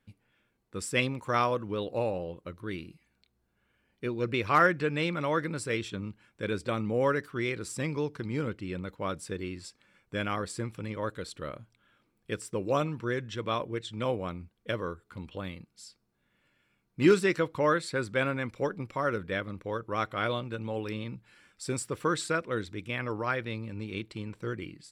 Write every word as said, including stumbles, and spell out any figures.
the same crowd will all agree. It would be hard to name an organization that has done more to create a single community in the Quad Cities than our symphony orchestra. It's the one bridge about which no one ever complains. Music, of course, has been an important part of Davenport, Rock Island, and Moline since the first settlers began arriving in the eighteen thirties.